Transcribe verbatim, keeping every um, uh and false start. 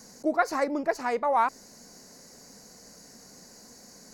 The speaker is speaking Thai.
กูก็ใช้มึงก็ใช้ปะวะ